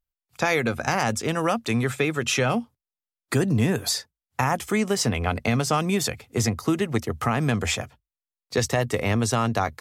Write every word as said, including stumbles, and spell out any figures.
Tired of ads interrupting your favorite show? Good news. Ad-free listening on Amazon Music is included with your Prime membership. Just head to amazon dot